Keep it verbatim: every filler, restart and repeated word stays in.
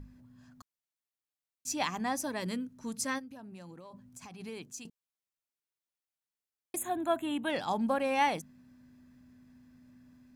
지 않아서라는 구차한 변명으로 자리를 지 선거 개입을 엄벌해야 할